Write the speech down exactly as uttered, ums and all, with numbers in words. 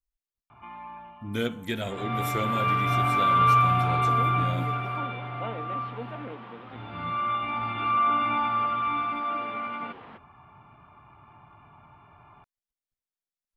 Ne, genau, irgendeine Firma, die dich sozusagen sponsert.